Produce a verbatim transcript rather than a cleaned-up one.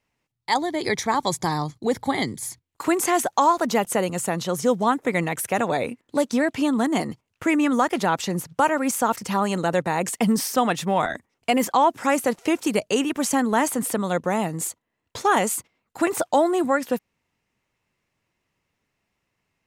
Elevate your travel style with Quince. Quince has all the jet-setting essentials you'll want for your next getaway, like European linen, premium luggage options, buttery soft Italian leather bags, and so much more. And is all priced at fifty to eighty percent less than similar brands. Plus, Quince only works with